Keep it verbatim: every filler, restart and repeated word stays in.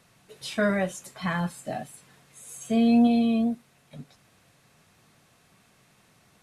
tourist passed us, singing and